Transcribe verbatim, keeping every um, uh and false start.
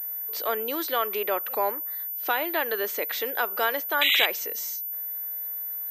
on newslaundry dot com, filed under the section Afghanistan Crisis.